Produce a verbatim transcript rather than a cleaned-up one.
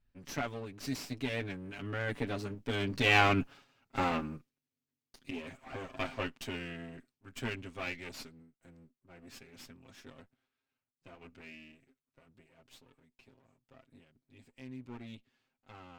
travel exists again and America doesn't burn down, um, yeah, I, I hope to return to Vegas and, and maybe see a similar show. That would be that would be absolutely killer. But yeah, if anybody uh,